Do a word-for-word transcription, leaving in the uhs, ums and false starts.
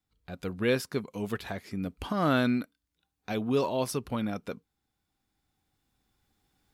At the risk of overtaxing the pun, I will also point out that